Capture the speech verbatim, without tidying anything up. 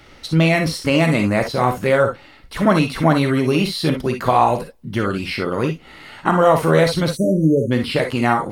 Man Standing. That's off their twenty twenty release, simply called Dirty Shirley. I'm Ralph Rasmussen. You have been checking out